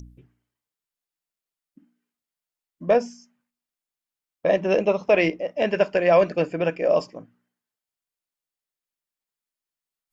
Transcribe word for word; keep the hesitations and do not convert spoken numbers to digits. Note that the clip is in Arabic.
بس فانت انت تختار ايه، انت تختار ايه، او انت كنت في بالك ايه اصلا؟